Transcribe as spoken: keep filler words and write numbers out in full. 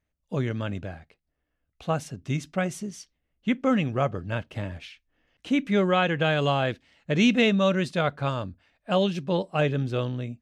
or your money back. Plus, at these prices, you're burning rubber, not cash. Keep your ride or die alive at ebay motors dot com. Eligible items only.